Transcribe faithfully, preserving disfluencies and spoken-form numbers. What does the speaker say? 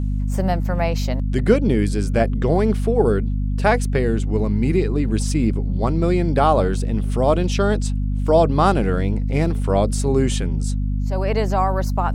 some information. The good news is that going forward, taxpayers will immediately receive one million dollars in fraud insurance, fraud monitoring, and fraud solutions. So it is our responsibility